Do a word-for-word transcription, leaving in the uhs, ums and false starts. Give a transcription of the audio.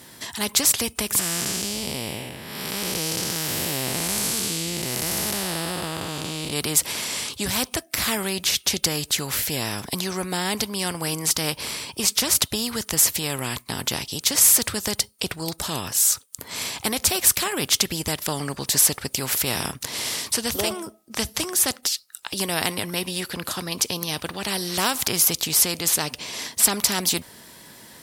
And I just let that it is. You had the courage to date your fear, and you reminded me on Wednesday, is just be with this fear right now, Jackie. Just sit with it. It will pass. And it takes courage to be that vulnerable, to sit with your fear. So the yeah. thing, the things that, you know, and, and maybe you can comment in here, but what I loved is that you said is like, sometimes you